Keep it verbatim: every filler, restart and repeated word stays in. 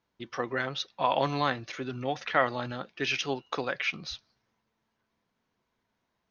programs are online through the North Carolina Digital Collections.